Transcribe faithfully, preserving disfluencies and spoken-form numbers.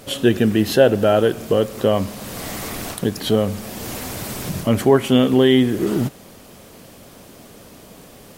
That can be said about it, but um, it's uh, unfortunately